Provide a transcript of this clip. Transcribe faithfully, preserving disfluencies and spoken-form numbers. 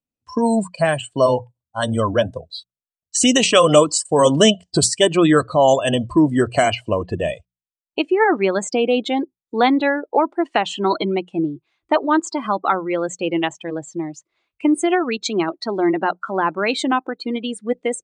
prove cash flow on your rentals. See the show notes for a link to schedule your call and improve your cash flow today. If you're a real estate agent, lender, or professional in McKinney that wants to help our real estate investor listeners, consider reaching out to learn about collaboration opportunities with this